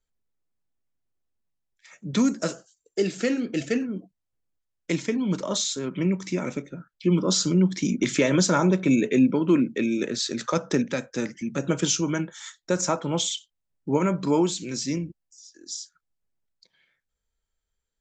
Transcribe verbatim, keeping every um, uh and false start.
دود أز- الفيلم الفيلم الفيلم متقص منه كتير على فكره، الفيلم متقص منه كتير. في يعني مثلا عندك ال... ال... برضه ال... ال... الكات اللي بتاعت الباتمان في سوبرمان ثلاث ساعات ونص. وانا بروز منزلين.